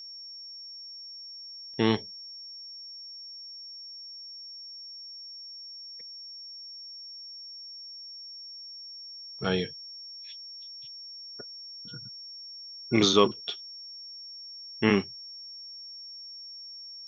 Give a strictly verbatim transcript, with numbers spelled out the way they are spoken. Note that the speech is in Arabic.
مم. ايوه، بالظبط. مم.